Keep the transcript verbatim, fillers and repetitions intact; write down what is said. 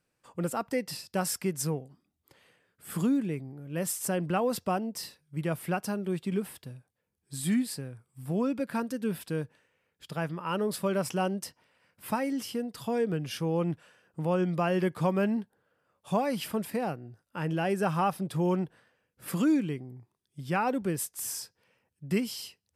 Und das Update, das geht so. Frühling lässt sein blaues Band wieder flattern durch die Lüfte. Süße, wohlbekannte Düfte streifen ahnungsvoll das Land. Veilchen träumen schon, wollen balde kommen. Horch von fern, ein leiser Hafenton. Frühling, ja du bist's. Dich